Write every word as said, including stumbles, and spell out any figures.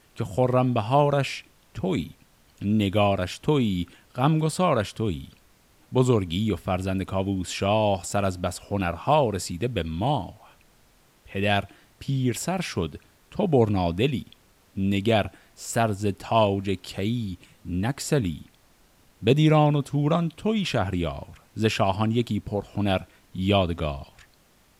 که خرم بهارش تویی، نگارش تویی، غمگسارش تویی. بزرگی و فرزند کاووس شاه، سر از بس هنرها رسیده به ماه. پدر پیر سر شد تو برنادلی، نگر سرز تاج کی نکسلی. به دیران و توران تویی شهریار، ز شاهان یکی پرهنر یادگار.